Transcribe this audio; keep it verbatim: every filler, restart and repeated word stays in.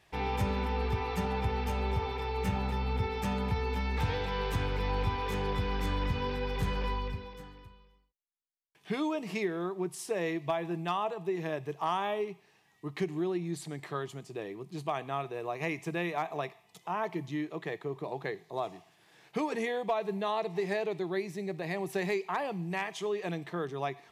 Who in here would say by the nod of the head that I could really use some encouragement today? Just by a nod of the head, like, hey, today, I like I could use, okay, cool, cool, okay, I love you. Who in here by the nod of the head or the raising of the hand would say, hey, I am naturally an encourager. Like